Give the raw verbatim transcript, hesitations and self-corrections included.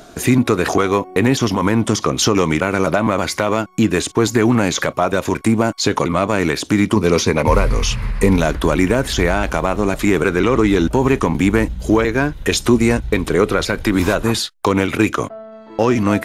Cinto de juego, en esos momentos con solo mirar a la dama bastaba, y después de una escapada furtiva se colmaba el espíritu de los enamorados. En la actualidad se ha acabado la fiebre del oro y el pobre convive, juega, estudia, entre otras actividades, con el rico. Hoy no